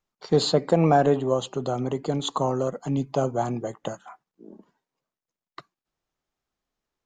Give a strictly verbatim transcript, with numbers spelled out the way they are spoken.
His second marriage was to the American scholar Anita Van Vactor.